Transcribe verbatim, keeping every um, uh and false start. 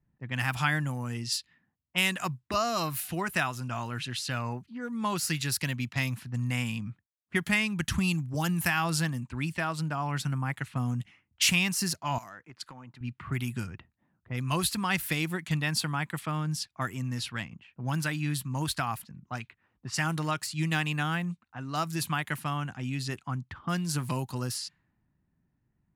They're going to have higher noise. And above four thousand dollars or so, you're mostly just going to be paying for the name. If you're paying between one thousand dollars and three thousand dollars on a microphone, chances are it's going to be pretty good. Okay, most of my favorite condenser microphones are in this range. The ones I use most often, like the Sound Deluxe U ninety-nine. I love this microphone. I use it on tons of vocalists.